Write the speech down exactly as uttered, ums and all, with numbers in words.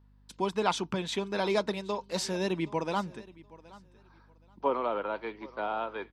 después de la suspensión de la Liga teniendo ese derbi por delante. Bueno, la verdad que quizás de